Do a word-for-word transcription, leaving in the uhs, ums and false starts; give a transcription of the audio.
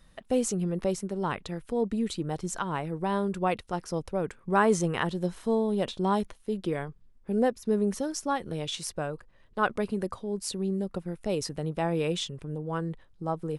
Facing him and facing the light, her full beauty met his eye, her round white flexile throat rising out of the full yet lithe figure, her lips moving so slightly as she spoke, not breaking the cold, serene look of her face with any variation from the one lovely